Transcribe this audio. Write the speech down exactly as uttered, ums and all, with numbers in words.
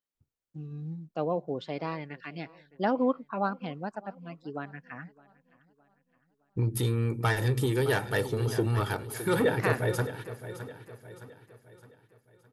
อืมแต่ว่าโอ้โหใช้ได้เลยนะคะเนี่ยแล้วรูทวางแผนว่าจะไปประมาณกี่วันนะคะจริงๆไปทั้งทีก็อยากไปคุ้มๆอะครับก็อยากจะค่ะไปสัก